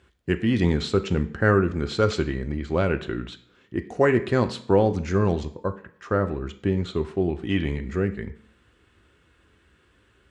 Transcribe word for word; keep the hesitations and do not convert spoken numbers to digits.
If eating is such an imperative necessity in these latitudes, it quite accounts for all the journals of Arctic travelers being so full of eating and drinking.